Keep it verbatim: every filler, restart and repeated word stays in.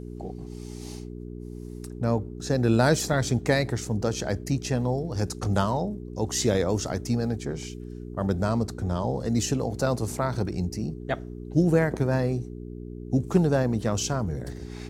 Nou zijn de luisteraars en kijkers van Dutch I T Channel, het kanaal, ook C I O's, I T-managers, maar met name het kanaal. En die zullen ongetwijfeld een vraag hebben, Inti. Ja. Hoe werken wij, hoe kunnen wij met jou samenwerken?